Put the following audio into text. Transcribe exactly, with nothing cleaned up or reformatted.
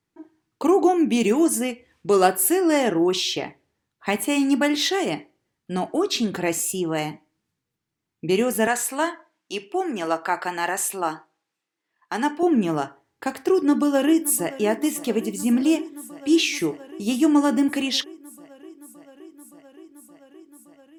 Кругом березы была целая роща, хотя и небольшая, но очень красивая. Береза росла и помнила, как она росла. Она помнила, как трудно было рыться и отыскивать в земле пищу ее молодым корешкам.